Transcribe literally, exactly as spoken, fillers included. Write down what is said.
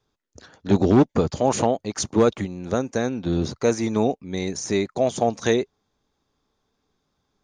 Le groupe Tranchant exploite une vingtaine de casinos mais s'est concentré